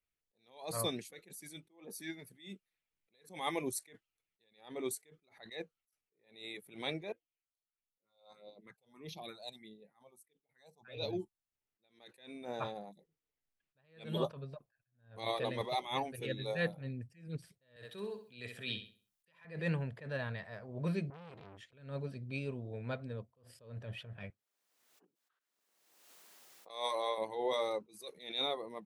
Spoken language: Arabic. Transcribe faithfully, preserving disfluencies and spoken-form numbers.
ان هو اه. اصلا مش فاكر سيزون اتنين ولا سيزون تلاتة، لقيتهم عملوا سكيب، يعني عملوا سكيب لحاجات يعني في المانجا، آه، ما كملوش على الانمي، عملوا سكيب لحاجات ايوه ايوه وبداوا لما كان صح. آه، ما هي دي لما بقى النقطة بالظبط احنا اه بنتكلم لما بقى فيها، معاهم في هي ال بالذات من سيزون اتنين ل تلاتة في حاجة بينهم كده يعني، آه، وجزء كبير، المشكلة ان هو جزء كبير ومبني بالقصة وانت مش فاهم حاجة. اه اه هو بالظبط، يعني انا ما